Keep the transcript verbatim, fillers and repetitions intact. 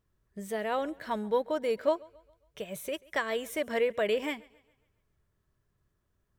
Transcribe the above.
ज़रा उन खम्भों को देखो, कैसे काई से भरे पड़े हैं।